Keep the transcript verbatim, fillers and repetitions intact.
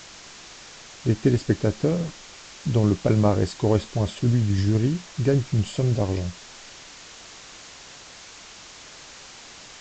Les téléspectateurs, dont le palmarès correspond à celui du jury, gagnent une somme d'argent.